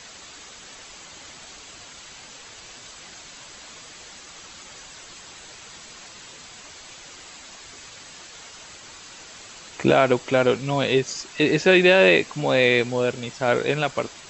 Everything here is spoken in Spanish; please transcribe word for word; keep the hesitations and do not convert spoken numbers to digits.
Claro, claro, no, es e- esa idea de como de modernizar en la parte